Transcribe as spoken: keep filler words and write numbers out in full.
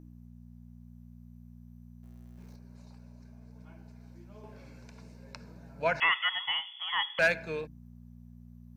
What like uh,